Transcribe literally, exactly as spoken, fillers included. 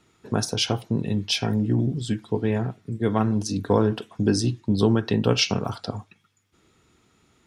Weltmeisterschaften in Changju, Südkorea, gewannen sie Gold und besiegten somit den Deutschland-Achter.